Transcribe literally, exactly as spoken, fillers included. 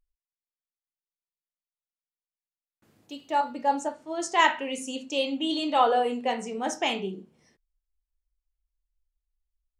TikTok becomes the first app to receive ten billion dollars in consumer spending.